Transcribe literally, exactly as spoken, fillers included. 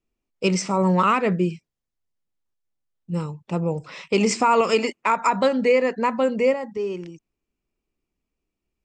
Eles falam árabe? Não, tá bom. Eles falam, ele, a, a bandeira, na bandeira deles.